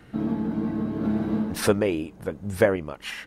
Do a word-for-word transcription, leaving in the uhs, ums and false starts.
For me, very much